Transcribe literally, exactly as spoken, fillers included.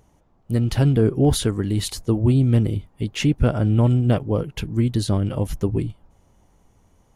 Nintendo also released the Wii Mini, a cheaper and non-networked redesign of the Wii.